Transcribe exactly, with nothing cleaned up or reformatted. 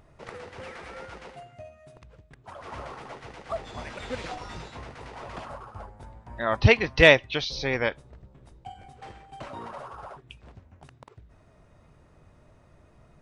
You know, take the death just to say that.